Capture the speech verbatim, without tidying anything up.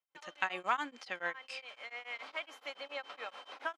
that I run to work. Yani, eee, her istediğimi yapıyor. Kas